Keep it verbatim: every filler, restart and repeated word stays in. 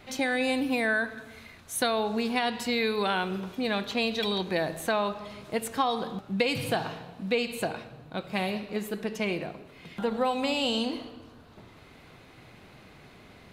Vegetarian here, so we had to, um, you know, change it a little bit. So it's called beitza, beitza, okay, is the potato. The romaine